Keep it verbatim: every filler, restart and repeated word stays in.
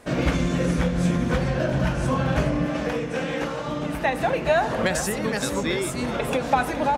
Félicitations, les gars. Merci, merci, merci. Est-ce que vous pensez vous rendre